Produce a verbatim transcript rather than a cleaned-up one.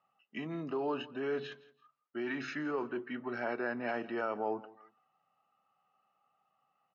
In those days, very few of the people had any idea about